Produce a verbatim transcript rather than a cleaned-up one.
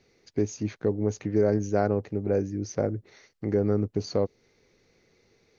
específica, algumas que viralizaram aqui no Brasil, sabe? Enganando o pessoal.